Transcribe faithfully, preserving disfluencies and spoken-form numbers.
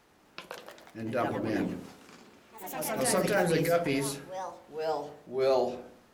and dump them in. Sometimes the guppies will will will